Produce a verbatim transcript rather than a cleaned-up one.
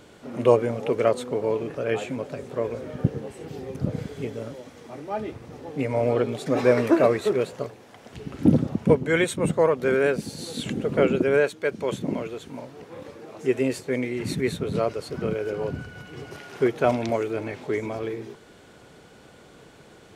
dobijemo tu gradsku vodu, da rešimo taj problem i da imamo uredno snabdevanje kao i svi ostali. Bili smo skoro devedeset pet posto možda smo jedinstveni i svi su za da se dovede voda. Tu i tamo možda neko ima, ali